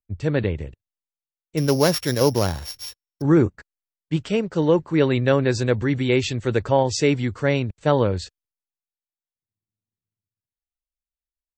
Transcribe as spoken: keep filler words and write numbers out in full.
intimidated. In the western oblasts, R U K became colloquially known as an abbreviation for the Call Save Ukraine, Fellows.